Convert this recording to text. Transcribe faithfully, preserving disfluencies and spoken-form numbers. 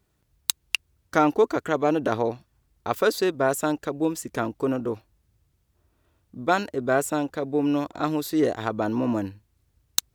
Kanko kakraba no da hɔ. Afasu ebaasa nkabom si kanko no do. Ban ebaasa nkabom no ahosu yɛ ahaban mono.